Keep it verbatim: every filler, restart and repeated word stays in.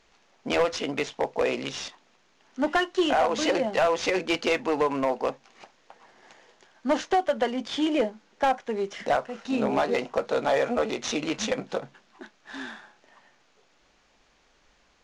не очень беспокоились. Ну какие а у всех, а у всех детей было много. Ну что-то долечили, как-то ведь. Так, какие ну маленько-то, наверное, лечили чем-то.